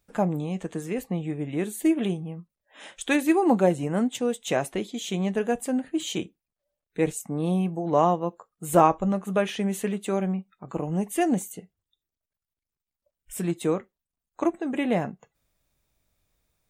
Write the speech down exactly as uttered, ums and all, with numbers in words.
ко мне этот известный ювелир с заявлением, что из его магазина началось частое хищение драгоценных вещей. Перстней, булавок, запонок с большими солитерами. Огромной ценности. Солитер — крупный бриллиант.